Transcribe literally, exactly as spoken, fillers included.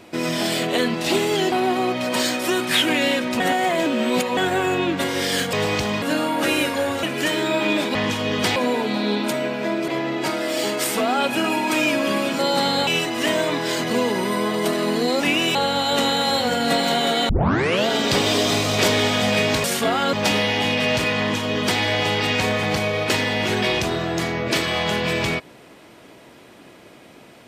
and pick up the crippling one, that we will get them home. Father, we will lead them holy. Father,